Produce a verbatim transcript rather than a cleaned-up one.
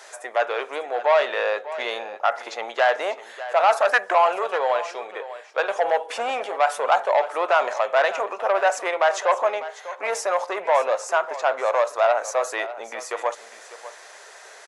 و داریم روی موبایل توی این اپلیکیشن میگردیم، فقط سرعت دانلود رو به ما نشون میده، ولی خب ما پینگ و سرعت آپلود هم میخوایم. برای اینکه دو تا رو به دست بیاریم بعد چیکار کنیم؟ روی سه نقطه بالا سمت چپ یا راست بر اساس انگلیسی یا فارسی